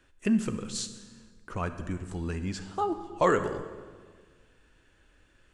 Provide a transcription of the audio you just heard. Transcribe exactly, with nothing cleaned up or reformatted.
"Infamous!" cried the beautiful ladies. "How horrible!"